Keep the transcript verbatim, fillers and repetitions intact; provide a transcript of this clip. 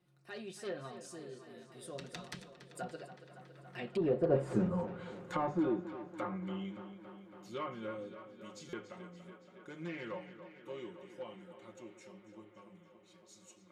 它预设哈是，比如说我们找找这个 idea 这个词哦，它是党名，只要你的笔记的党名跟内容都有的话呢，它就全部会帮你显示出来。